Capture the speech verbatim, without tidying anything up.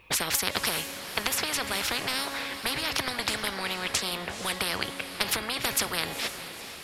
yourself, say, okay, in this phase of life right now, maybe I can only do my morning routine one day a week. And for me, that's a win.